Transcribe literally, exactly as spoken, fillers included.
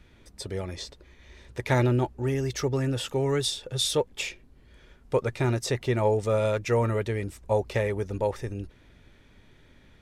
to be honest. They're kind of not really troubling the scorers as such, but they're kind of ticking over. Girona are doing okay with them both in